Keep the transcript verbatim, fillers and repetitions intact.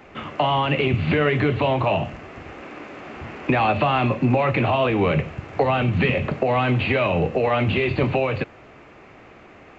on a very good phone call. Now, if I'm Mark in Hollywood, or I'm Vic, or I'm Joe, or I'm Jason Forrest,